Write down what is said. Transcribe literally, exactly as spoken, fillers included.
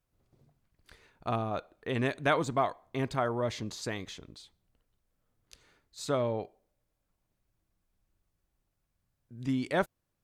Uh, and it, that was about anti-Russian sanctions. So the F